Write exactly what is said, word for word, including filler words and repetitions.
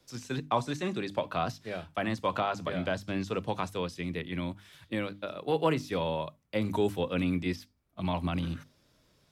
I was listening to this podcast, yeah. finance podcast about yeah. investment. So the podcaster was saying that, you know, you know, uh, what what is your end goal for earning this amount of money?